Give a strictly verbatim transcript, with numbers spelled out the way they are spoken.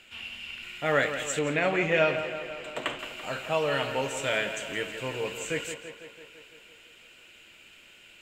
All right, so now we have our color on both sides. We have a total of six.